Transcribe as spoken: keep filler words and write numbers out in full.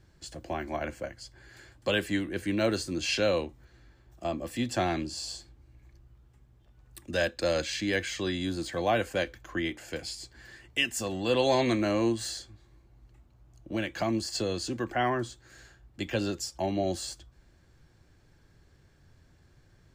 just applying light effects. But if you if you noticed in the show, um, a few times that uh, she actually uses her light effect to create fists. It's a little on the nose when it comes to superpowers, because it's almost